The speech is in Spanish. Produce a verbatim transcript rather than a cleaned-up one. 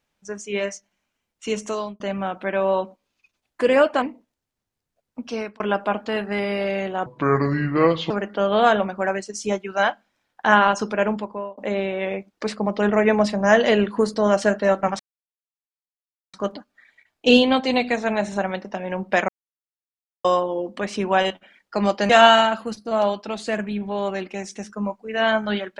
Entonces sí es, sí es todo un tema, pero creo también que por la parte de la pérdida, sobre todo, a lo mejor a veces sí ayuda a superar un poco, eh, pues como todo el rollo emocional, el justo de hacerte otra mascota. Y no tiene que ser necesariamente también un perro, o pues igual como tener justo a otro ser vivo del que estés como cuidando y el